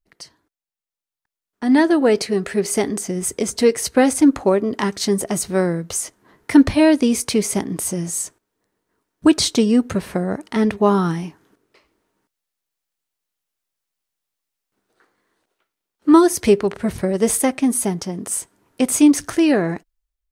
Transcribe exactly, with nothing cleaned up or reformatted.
Another way to improve sentences is to express important actions as verbs. Compare these two sentences. Which do you prefer and why? Most people prefer the second sentence. It seems clearer